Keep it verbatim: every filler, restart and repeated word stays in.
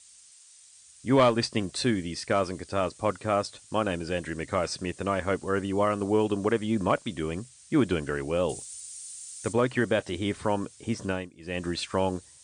You are listening to the Scars and Guitars podcast. My name is Andrew Mackay-Smith, and I hope wherever you are in the world and whatever you might be doing, you are doing very well. The bloke you're about to hear from, his name is Andrew Strong.